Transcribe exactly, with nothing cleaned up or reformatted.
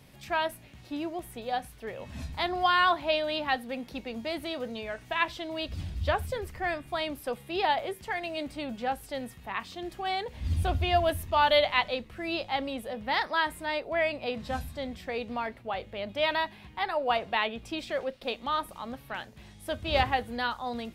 Trust, he will see us through. And while Hailey has been keeping busy with New York Fashion Week, Justin's current flame, Sophia, is turning into Justin's fashion twin. Sophia was spotted at a pre-Emmys event last night wearing a Justin trademarked white bandana and a white baggy t-shirt with Kate Moss on the front. Sophia has not only